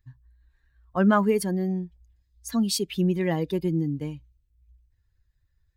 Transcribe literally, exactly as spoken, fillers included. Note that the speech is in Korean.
얼마 후에 저는 성희 씨의 비밀을 알게 됐는데